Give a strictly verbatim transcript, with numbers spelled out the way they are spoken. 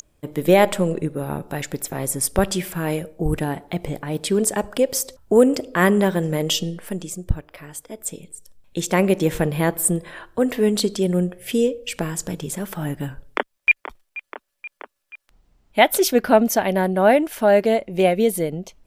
Bewertung über beispielsweise Spotify oder Apple iTunes abgibst und anderen Menschen von diesem Podcast erzählst. Ich danke dir von Herzen und wünsche dir nun viel Spaß bei dieser Folge. Herzlich willkommen zu einer neuen Folge Wer wir sind.